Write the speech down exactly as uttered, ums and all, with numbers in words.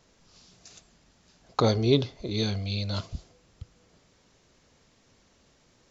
камиль и амина